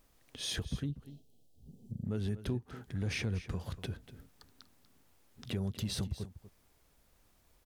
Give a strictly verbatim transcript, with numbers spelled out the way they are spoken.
Surpris, Masetto lâcha la porte. Garantis s'en protégea.